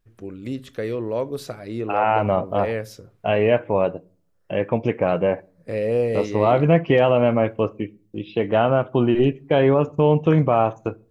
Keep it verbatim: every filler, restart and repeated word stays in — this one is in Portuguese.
política, aí eu logo saí logo Ah, da não. Ah, conversa. aí é foda. Aí é complicado, é. É, Tá e suave aí, naquela, né? Mas pô, se, se chegar na política, aí o assunto embaça.